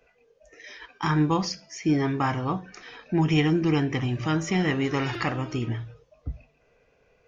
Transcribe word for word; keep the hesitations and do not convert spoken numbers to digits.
Ambos, sin embargo, murieron durante la infancia debido a la escarlatina.